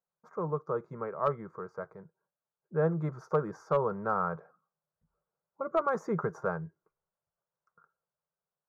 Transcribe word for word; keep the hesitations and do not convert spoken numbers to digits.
Castro looked like he might argue for a second, then gave a slightly sullen nod. "What about my secrets, then?"